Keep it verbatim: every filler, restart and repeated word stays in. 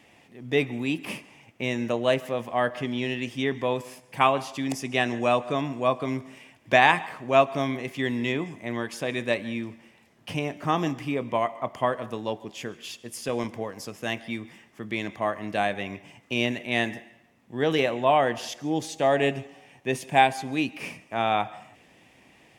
Big week in the life of our community here. Both college students, again, welcome. Welcome back. Welcome if you're new, and we're excited that you can't come and be a, bar, a part of the local church. It's so important, so thank you for being a part and diving in. And really at large, school started this past week. Uh,